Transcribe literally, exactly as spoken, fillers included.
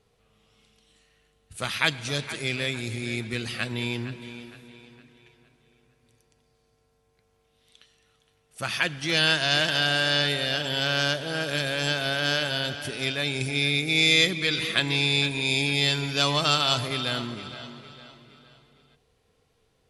فحجت إليه بالحنين فحجت إليه بالحنين ذواهلا